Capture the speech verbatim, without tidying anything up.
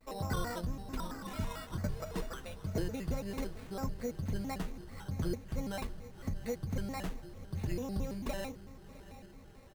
Good tonight, good tonight, good tonight, seeing you dance.